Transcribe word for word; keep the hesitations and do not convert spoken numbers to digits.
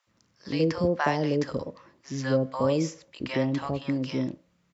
Little by little, the boys began talking again.